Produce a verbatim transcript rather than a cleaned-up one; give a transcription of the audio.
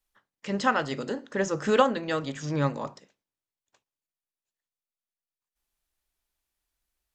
괜찮아지거든? 그래서 그런 능력이 중요한 것 같아.